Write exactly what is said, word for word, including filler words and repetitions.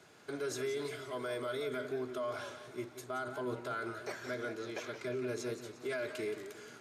Rendezvény, amely már évek óta itt Várpalotán megrendezésre kerül, ez egy jelkép